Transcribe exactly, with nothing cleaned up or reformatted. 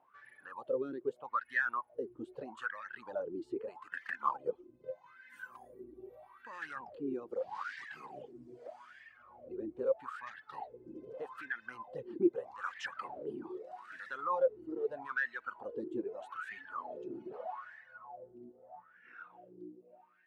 Devo trovare questo guardiano e costringerlo a rivelarmi i segreti del Grimorio. Poi anch'io avrò nuovi poteri. Diventerò più forte e finalmente mi prenderò ciò che è mio. Fino ad allora farò del mio meglio per proteggere vostro figlio ogni giorno.